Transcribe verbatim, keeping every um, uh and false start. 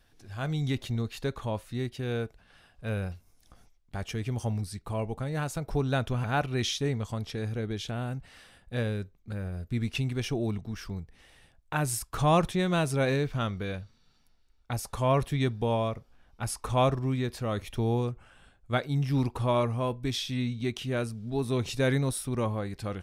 همین یک نکته کافیه که بچه‌ای که میخوان موزیک کار بکنن یا اصلا کلا تو هر رشته‌ای میخوان چهره بشن، بی بی کینگ بشه الگوشون. از کار توی مزرعه پنبه، از کار توی بار، از کار روی تراکتور و این جور کارها بشی یکی از بزرگترین اسطوره‌های تاریخ